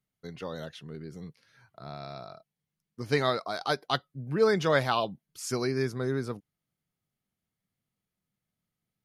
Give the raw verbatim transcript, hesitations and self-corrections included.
enjoy action movies, and uh, the thing I, I I really enjoy how silly these movies have.